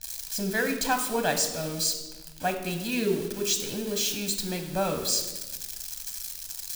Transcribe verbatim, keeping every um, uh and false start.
Some very tough wood, I suppose, like the yew with which the English used to make bows.